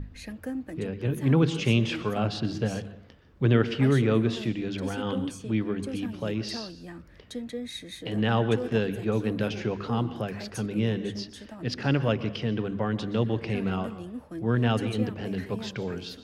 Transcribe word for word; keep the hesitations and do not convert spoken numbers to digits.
Yeah, you know, you know what's changed for us is that when there were fewer yoga studios around, we were the place. And now with the yoga industrial complex coming in, it's it's kind of like akin to when Barnes and Noble came out. We're now the independent bookstores.